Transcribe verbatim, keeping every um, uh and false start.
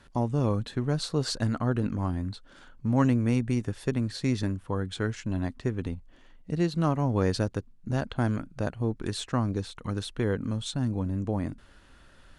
Although, to restless and ardent minds, morning may be the fitting season for exertion and activity, it is not always at the, that time that hope is strongest or the spirit most sanguine and buoyant.